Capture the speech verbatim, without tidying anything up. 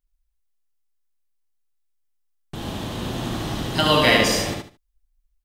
Hello guys,